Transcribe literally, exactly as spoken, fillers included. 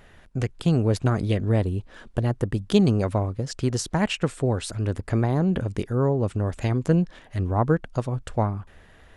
The king was not yet ready, but at the beginning of August he dispatched a force under the command of the Earl of Northampton and Robert of Artois.